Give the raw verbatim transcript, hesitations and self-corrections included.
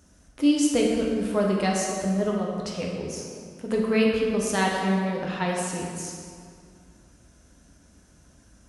These they put before the guests at the middle of the tables, for the great people sat here near the high seats.